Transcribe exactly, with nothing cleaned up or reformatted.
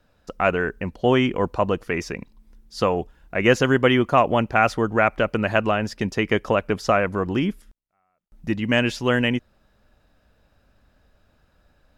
either employee or public facing. So I guess everybody who caught one Password wrapped up in the headlines can take a collective sigh of relief. Did you manage to learn anything?